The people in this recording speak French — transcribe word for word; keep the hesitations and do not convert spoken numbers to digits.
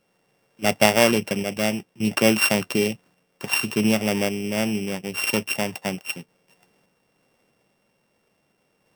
La parole est à Madame Nicole Sanquer, pour soutenir l'amendement numéro sept cent trente-sept.